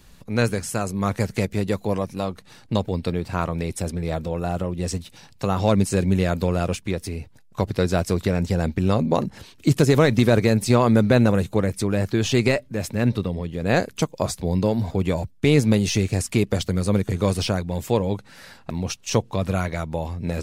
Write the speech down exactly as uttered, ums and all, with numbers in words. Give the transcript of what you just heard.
A Nasdaq száz market capje gyakorlatilag naponta nőtt három-négyszáz milliárd dollárra, ugye ez egy talán harmincezer milliárd dolláros piaci kapitalizációt jelent jelen pillanatban. Itt azért van egy divergencia, amiben benne van egy korrekció lehetősége, de ezt nem tudom, hogy jön-e, csak azt mondom, hogy a pénzmennyiséghez képest, ami az amerikai gazdaságban forog, most sokkal drágább a Nasdaq.